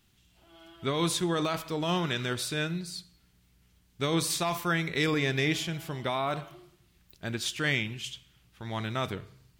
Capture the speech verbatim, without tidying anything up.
those who are left alone in their sins, those suffering alienation from God and estranged from one another.